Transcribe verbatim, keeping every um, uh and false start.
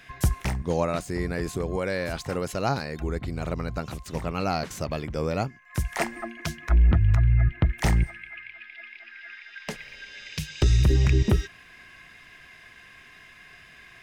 Gogorarazi nahi dizuegu ere astero bezala, e, gurekin harremanetan jartzeko kanalak zabalik daudela.